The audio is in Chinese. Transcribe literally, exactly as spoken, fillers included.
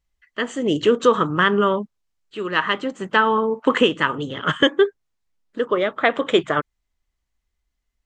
但是你就做很慢咯，久了他就知道不可以找你啊。如果要快，不可以找